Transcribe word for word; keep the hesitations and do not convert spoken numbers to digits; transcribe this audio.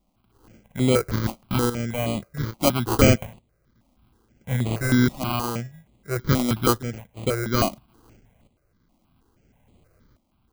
Look, and uh, double check and see how the camera doesn't set it up.